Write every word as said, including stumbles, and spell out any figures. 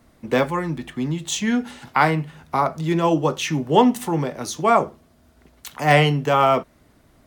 endeavor in between you two, and uh, you know what you want from it as well. And uh,